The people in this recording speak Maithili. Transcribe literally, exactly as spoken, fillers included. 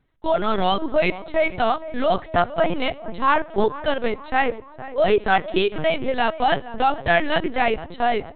कोनो रोग होइत छै तऽ लोक सब पहिने झाड़ फूक करबैत छै, ओहिसँ ठीक नहि भेला पर डॉक्टर लग जाइत छै।